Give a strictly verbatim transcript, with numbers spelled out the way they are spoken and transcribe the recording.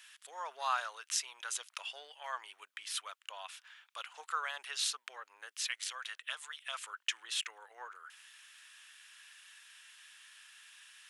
For a while, it seemed as if the whole army would be swept off, but Hooker and his subordinates exerted every effort to restore order.